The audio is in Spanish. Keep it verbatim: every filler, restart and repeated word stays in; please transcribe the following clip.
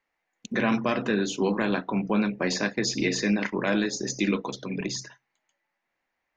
Gran parte de su obra la componen paisajes y escenas rurales de estilo costumbrista.